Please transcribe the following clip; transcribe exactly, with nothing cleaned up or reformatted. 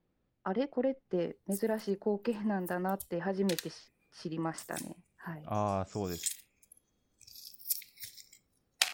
あれ、これって珍しい光景なんだなって初めてし知りましたね。はい。ああ、そうです。